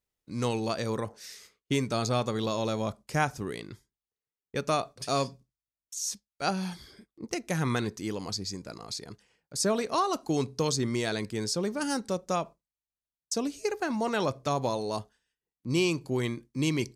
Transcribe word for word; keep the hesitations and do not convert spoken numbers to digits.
nolla euro hintaan saatavilla oleva Catherine, jota, äh, äh, mitenköhän mä nyt ilmaisisin tämän asian. Se oli alkuun tosi mielenkiintoinen, se oli vähän tota, se oli hirveän monella tavalla niin kuin nimi